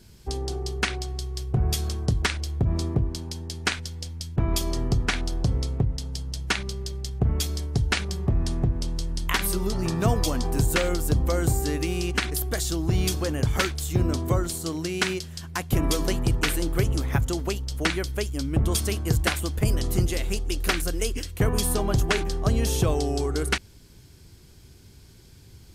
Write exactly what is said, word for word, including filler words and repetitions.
Absolutely no one deserves adversity, especially when it hurts universally. I can relate, it isn't great, you have to wait for your fate. Your mental state is doused with pain, a tinge of hate becomes innate. Carry so much weight on your shoulders.